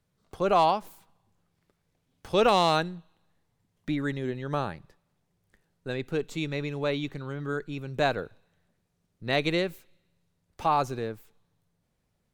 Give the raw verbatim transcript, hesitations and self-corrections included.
Put off, put on, be renewed in your mind. Let me put it to you maybe in a way you can remember even better. Negative, positive,